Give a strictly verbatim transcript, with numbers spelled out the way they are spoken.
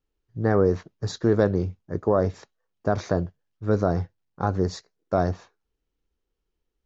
newydd ysgrifennu y gwaith darllen fyddai addysg daeth.